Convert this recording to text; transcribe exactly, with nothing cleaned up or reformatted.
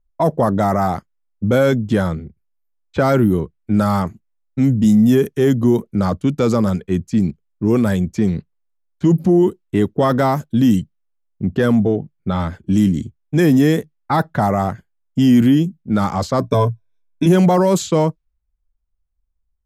ọ kwagara Belgian Chariot na mbinye ego na two thousand eighteen ruo nineteen tupu ịkwaga Ligue nke mbụ na Lille, na-enye akara iri na asatọ ihe mgbara ọsọ